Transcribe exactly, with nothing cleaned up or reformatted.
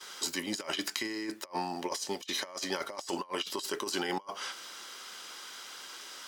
pozitivní zážitky, tam vlastně přichází nějaká sounáležitost jako s jinýma